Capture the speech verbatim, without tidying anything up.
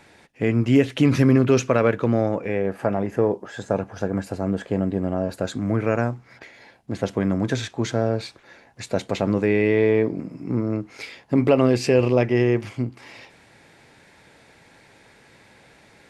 en diez quince minutos para ver cómo eh, finalizo pues, esta respuesta que me estás dando. Es que no entiendo nada, estás muy rara, me estás poniendo muchas excusas, estás pasando de... mm, en plano de ser la que